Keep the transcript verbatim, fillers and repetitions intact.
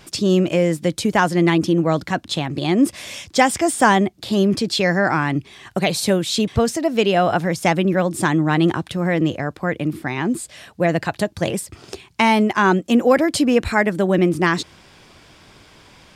team is the two thousand nineteen World Cup champions. Jessica's son came to cheer her on. Okay, so she posted a video of her seven-year-old son running up to her in the airport in France, where the cup took place. And um, in order to be a part of the women's national